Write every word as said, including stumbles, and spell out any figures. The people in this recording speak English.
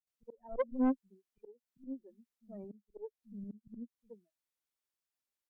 The album features Stevens playing fourteen instruments.